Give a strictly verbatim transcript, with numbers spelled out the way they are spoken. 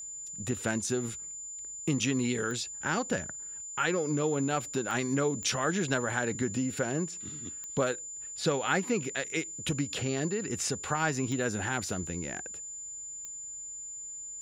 defensive engineers out there. I don't know enough that I know Chargers never had a good defense, but so I think it, to be candid, it's surprising he doesn't have something yet.